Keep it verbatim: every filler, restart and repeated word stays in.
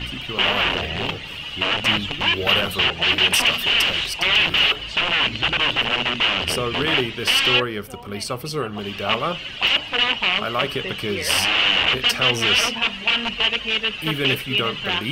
keep you alive anymore. Do whatever weird stuff it takes to do that. So really, this story of the police officer and Millie Dowler, I like it because it tells us, even if you don't believe